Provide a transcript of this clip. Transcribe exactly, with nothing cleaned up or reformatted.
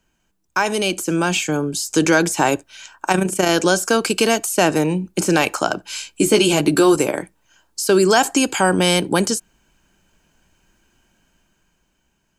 Ivan ate some mushrooms, the drug type. Ivan said, let's go kick it at seven. It's a nightclub. He said he had to go there. So we left the apartment, went to